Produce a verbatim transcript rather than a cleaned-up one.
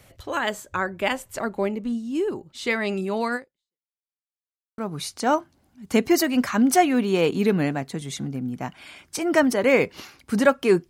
Plus, our guests are going to be you, sharing your... 들어보시죠. 대표적인 감자 요리의 이름을 맞춰주시면 됩니다. 찐 감자를 부드럽게